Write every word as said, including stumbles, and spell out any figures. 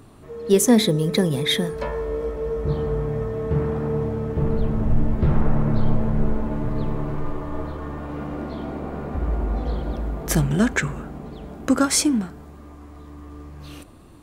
也算是名正言顺了。怎么了，主？不高兴吗？